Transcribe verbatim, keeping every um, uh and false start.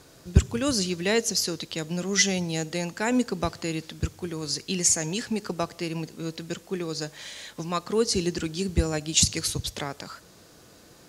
Туберкулеза является все-таки обнаружение ДНК микобактерий туберкулеза или самих микобактерий туберкулеза в мокроте или других биологических субстратах.